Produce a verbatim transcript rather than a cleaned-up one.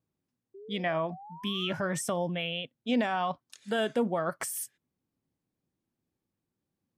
you know, be her soulmate, you know, the the works.